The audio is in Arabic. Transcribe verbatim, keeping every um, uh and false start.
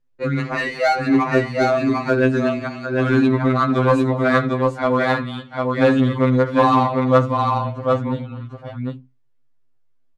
لازم يكون عنده بصمة ولا عنده بصمة أو يعني أو لازم يكون لازم يكون بصمة فاهمني؟